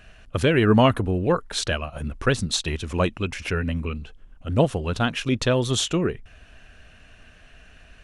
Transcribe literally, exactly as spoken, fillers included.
A very remarkable work, Stella, in the present state of light literature in England. A novel that actually tells a story.